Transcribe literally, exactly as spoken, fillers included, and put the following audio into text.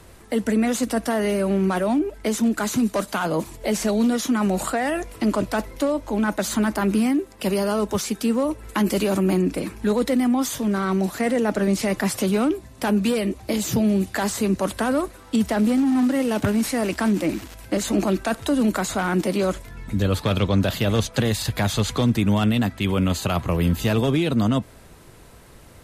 El primero se trata de un varón, es un caso importado. El segundo es una mujer en contacto con una persona también que había dado positivo anteriormente. Luego tenemos una mujer en la provincia de Castellón, también es un caso importado, y también un hombre en la provincia de Alicante. Es un contacto de un caso anterior. De los cuatro contagiados, tres casos continúan en activo en nuestra provincia. El gobierno no